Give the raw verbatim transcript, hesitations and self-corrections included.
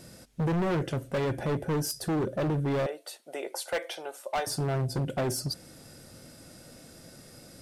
The merit of their paper is to alleviate the extraction of isolines and isos.